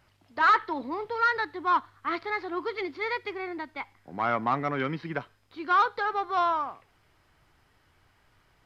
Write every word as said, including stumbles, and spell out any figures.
だって本当なんだってば。明日の朝ろくじに連れてってくれるんだって。お前は漫画の読みすぎだ。違うってよ、パパ。